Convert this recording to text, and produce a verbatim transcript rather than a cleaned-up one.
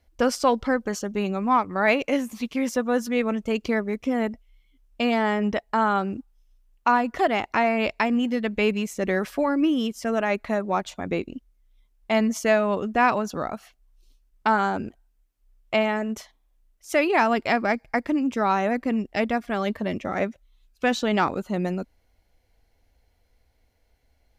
the sole purpose of being a mom, right? Is you're supposed to be able to take care of your kid. And um, I couldn't. I, I needed a babysitter for me so that I could watch my baby. And so that was rough. Um, and so, yeah, like, I, I, I couldn't drive. I couldn't, I definitely couldn't drive, especially not with him in the